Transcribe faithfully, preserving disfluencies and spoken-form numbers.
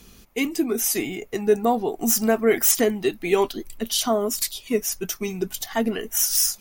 Intimacy in the novels never extended beyond a chaste kiss between the protagonists.